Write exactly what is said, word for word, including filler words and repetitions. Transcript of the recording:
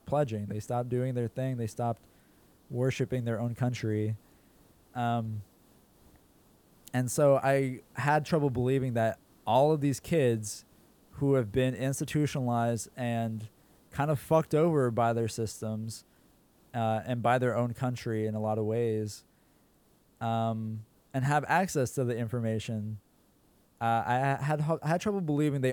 pledging. They stopped doing their thing. They stopped worshiping their own country. Um, and so I had trouble believing that all of these kids who have been institutionalized and kind of fucked over by their systems uh, and by their own country in a lot of ways, um, and have access to the information, uh, I had I had trouble believing they